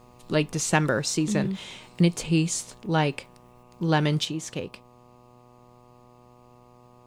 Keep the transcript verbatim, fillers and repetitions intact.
like December season, mm-hmm. and it tastes like lemon cheesecake.